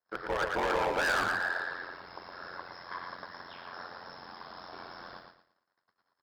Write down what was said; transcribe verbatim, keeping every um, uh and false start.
before I tore it all down.